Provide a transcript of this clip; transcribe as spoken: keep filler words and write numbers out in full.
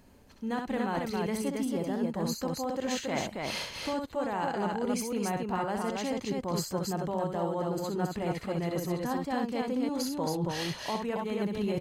Naprema trideset jedan posto podrške. Potpora laburistima je pala za četiri postotna boda u odnosu na prethodne rezultate ankete Newspoll, objavljene prije